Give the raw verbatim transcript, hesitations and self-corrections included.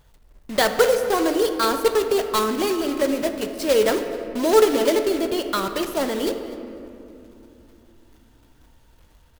డబ్బులిస్తామని ఆశపెట్టే online లింక్ల మీద click చేయడం మూడు నెలల కిందటే ఆపేశానని